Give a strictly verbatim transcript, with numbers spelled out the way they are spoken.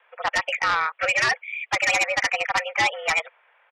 un plàstic provisional perquè no hi havia de cartellers cap endintre i hi hagués